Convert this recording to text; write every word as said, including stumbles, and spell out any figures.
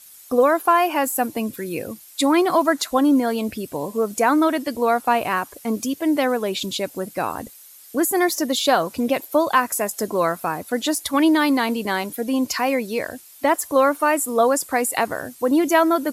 Glorify has something for you. Join over twenty million people who have downloaded the Glorify app and deepened their relationship with God. Listeners to the show can get full access to Glorify for just twenty-nine ninety-nine for the entire year. That's Glorify's lowest price ever when you download the